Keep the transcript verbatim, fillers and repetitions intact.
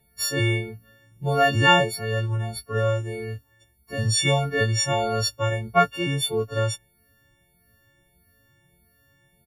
Sí, modalidades hay algunas pruebas de tensión realizadas para empaques, otras